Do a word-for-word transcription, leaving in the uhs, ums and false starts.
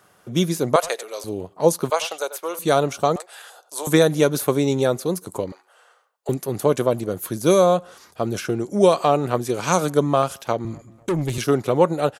Beavis and Butthead oder so, ausgewaschen seit zwölf Jahren im Schrank, so wären die ja bis vor wenigen Jahren zu uns gekommen. Und, und heute waren die beim Friseur, haben eine schöne Uhr an, haben sie ihre Haare gemacht, haben irgendwelche schönen Klamotten an.